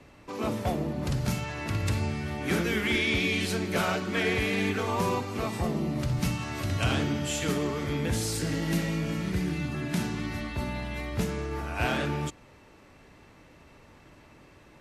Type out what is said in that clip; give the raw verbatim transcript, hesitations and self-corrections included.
Oklahoma. You're the reason God made Oklahoma. I'm sure missing you. I'm